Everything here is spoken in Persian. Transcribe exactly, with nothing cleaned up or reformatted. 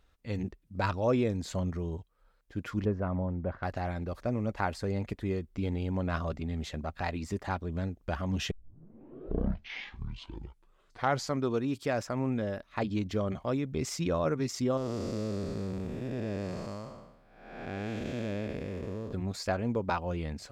بقای انسان رو تو طول زمان به خطر انداختن، اونا ترسایی که توی دی ان ای ما نهادینه میشن و غریزه تقریبا به همون شکل. ترس هم دوباره یکی از همون هیجان‌های بسیار بسیار مستقیم با بقای انسان.